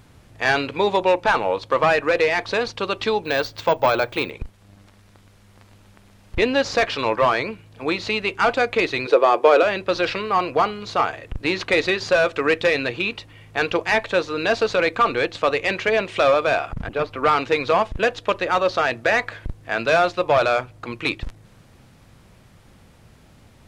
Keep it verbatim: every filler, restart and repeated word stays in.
And movable panels provide ready access to the tube nests for boiler cleaning. In this sectional drawing, we see the outer casings of our boiler in position on one side. These cases serve to retain the heat and to act as the necessary conduits for the entry and flow of air. And just to round things off, let's put the other side back, and there's the boiler complete.